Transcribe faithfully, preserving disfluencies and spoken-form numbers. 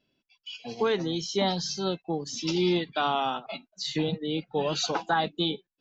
尉犁县是古西域的群犁国所在地。